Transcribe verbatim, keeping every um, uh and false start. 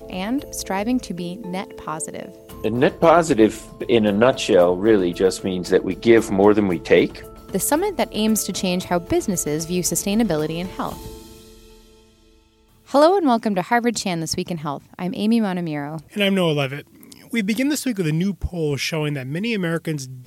and striving to be net positive. And net positive, in a nutshell, really just means that we give more than we take. The summit that aims to change how businesses view sustainability and health. Hello and welcome to Harvard Chan This Week in Health. I'm Amy Montemuro. And I'm Noah Levitt. We begin this week with a new poll showing that many Americans